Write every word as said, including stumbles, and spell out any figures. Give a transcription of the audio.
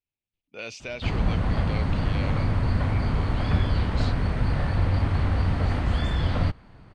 The Statue of Liberty, though.